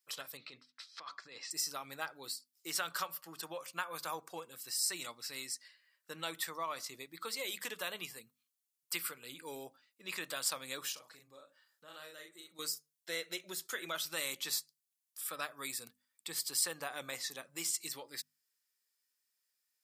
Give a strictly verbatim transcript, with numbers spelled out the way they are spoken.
watching that thinking, fuck this. This is, I mean, that was, it's uncomfortable to watch. And that was the whole point of the scene, obviously, is the notoriety of it. Because, yeah, you could have done anything differently, or you could have done something else shocking. But no, no, they, it was there, it was pretty much there just for that reason. Just to send out a message that this is what this